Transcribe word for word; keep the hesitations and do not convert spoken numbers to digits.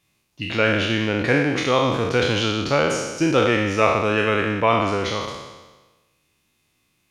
Die klein geschriebenen Kennbuchstaben für technische Details sind dagegen Sache der jeweiligen Bahngesellschaft.